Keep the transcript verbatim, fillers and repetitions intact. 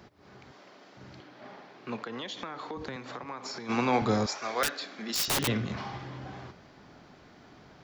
Ну, конечно, охота информации много основать весельями.